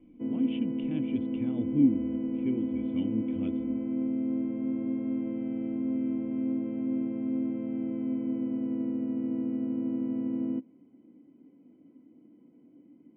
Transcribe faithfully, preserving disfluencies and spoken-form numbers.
Why should Cassius Calhoun have killed his own cousin?